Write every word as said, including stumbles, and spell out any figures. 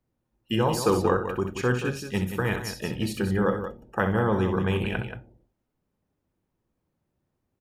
He also worked with churches in France and Eastern Europe, primarily Romania.